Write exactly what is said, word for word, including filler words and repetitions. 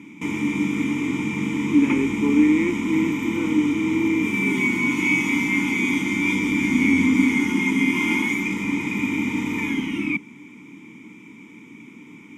La de poder es la